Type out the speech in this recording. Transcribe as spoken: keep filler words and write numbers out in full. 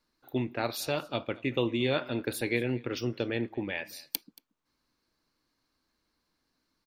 comptar-se a partir del dia en què s'hagueren presumptament comès.